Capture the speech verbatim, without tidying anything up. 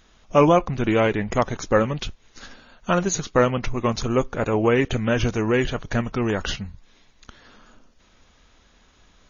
Well, welcome to the iodine clock experiment, and in this experiment we're going to look at a way to measure the rate of a chemical reaction.